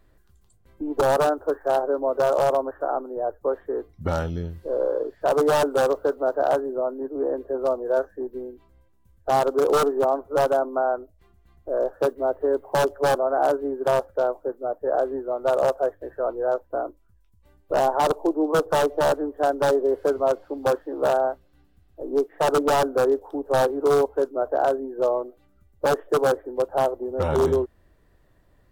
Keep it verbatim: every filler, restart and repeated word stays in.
دیدارن تا شهر ما در آرامش و امنیت باشه. بله. شب یلدا رو خدمت عزیزان نیروی انتظامی رسیدیم. سر به اورژانس زدم، من خدمت پاکبانان عزیز رفتم، خدمت عزیزان در آتش نشانی رفتم و هر کدوم رو سعی کردیم چند دقیقه خدمتتون باشیم و یک شب یلدای کوتاهی رو خدمت عزیزان داشته باشیم با تقدیم